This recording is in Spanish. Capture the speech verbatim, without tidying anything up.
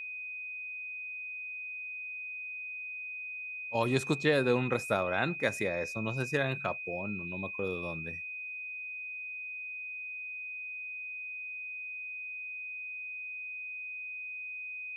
O yo escuché de un restaurante que hacía eso, no sé si era en Japón o no me acuerdo dónde.